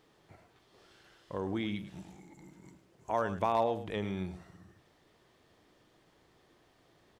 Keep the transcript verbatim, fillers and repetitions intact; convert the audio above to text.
or we are involved in